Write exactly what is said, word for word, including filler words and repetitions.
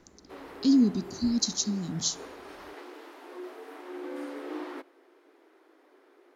It will be quite a challenge.